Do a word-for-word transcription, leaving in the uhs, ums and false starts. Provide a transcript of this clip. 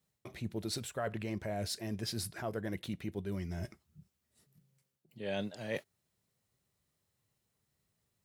people to subscribe to Game Pass, and this is how they're going to keep people doing that. Yeah, and I